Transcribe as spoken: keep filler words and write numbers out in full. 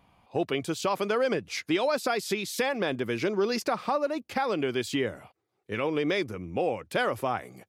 hoping to soften their image. The O S I C Sandman division released a holiday calendar this year. It only made them more terrifying.